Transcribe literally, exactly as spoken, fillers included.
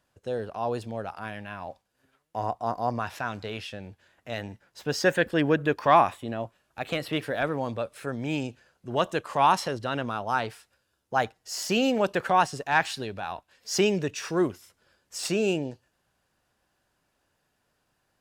There's always more to iron out on, on my foundation, and specifically with the cross. You know, I can't speak for everyone, but for me, what the cross has done in my life, like seeing what the cross is actually about, seeing the truth, seeing